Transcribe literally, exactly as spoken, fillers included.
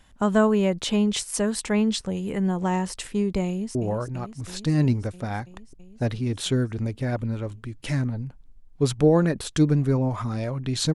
although he had changed so strangely in the last few days. Or, notwithstanding the fact that he had served in the cabinet of Buchanan, was born at Steubenville, Ohio, December